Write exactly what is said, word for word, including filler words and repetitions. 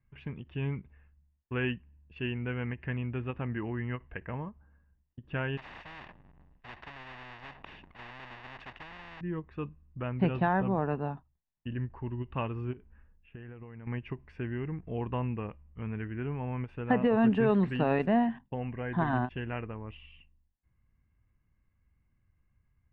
Destruction ikinin play şeyinde ve mekaniğinde zaten bir oyun yok pek ama hikaye yoksa ben Teker biraz bu arada. Bilim kurgu tarzı şeyler oynamayı çok seviyorum. Oradan da önerebilirim ama mesela Hadi önce onu Creed, söyle. Tomb Raider gibi şeyler de var.